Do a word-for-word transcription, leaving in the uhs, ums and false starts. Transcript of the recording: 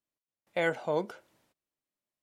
ar thug